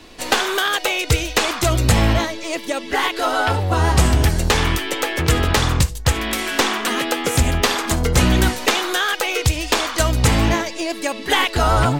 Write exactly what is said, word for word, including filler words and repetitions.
My baby, it don't matter if you're black or white. I said, I'm thinking of being my baby, it don't matter if you're black or white.